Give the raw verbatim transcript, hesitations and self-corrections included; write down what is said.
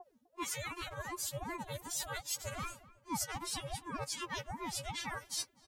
Is there anyone sworn with the switch today? This episode is brought to you by Bruce Insurance.